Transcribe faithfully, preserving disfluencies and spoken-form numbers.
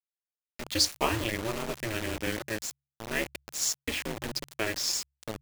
just finally, one other thing I'm going to do is make a special interface for